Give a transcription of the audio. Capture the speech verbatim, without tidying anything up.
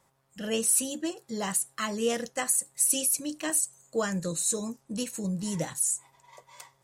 Recibe las alertas sísmicas cuando son difundidas.